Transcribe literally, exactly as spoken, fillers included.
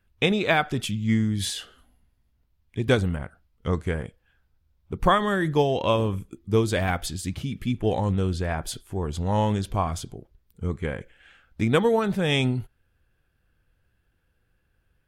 Any app that you use, it doesn't matter, okay? The primary goal of those apps is to keep people on those apps for as long as possible, okay? The number one thing